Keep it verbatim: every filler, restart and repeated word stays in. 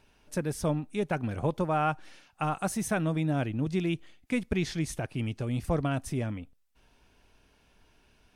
Mercedesom je takmer hotová a asi sa novinári nudili, keď prišli s takýmito informáciami.